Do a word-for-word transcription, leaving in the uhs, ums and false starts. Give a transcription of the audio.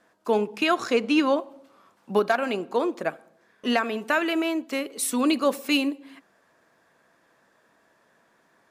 ¿Con qué objetivo votaron en contra? Lamentablemente, su único fin